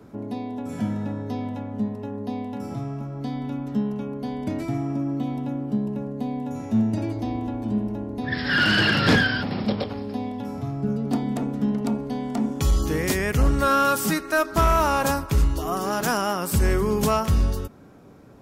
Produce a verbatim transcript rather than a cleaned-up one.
तेरुना सित पारा पारा से हुआ